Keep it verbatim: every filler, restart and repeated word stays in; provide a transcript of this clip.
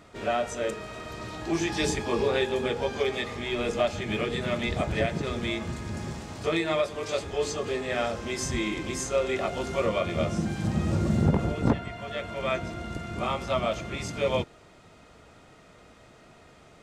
Práce. Užite si po dlhej dobe pokojné chvíle s vašimi rodinami a priateľmi, ktorí na vás počas pôsobenia v misii mysleli a podporovali vás. Dovoľte mi poďakovať vám za váš príspevok.